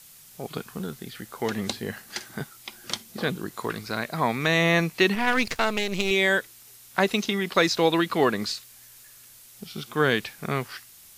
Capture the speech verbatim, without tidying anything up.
Hold it. What are these recordings here? These aren't the recordings I... Oh, man. Did Harry come in here? I think he replaced all the recordings. This is great. Oh,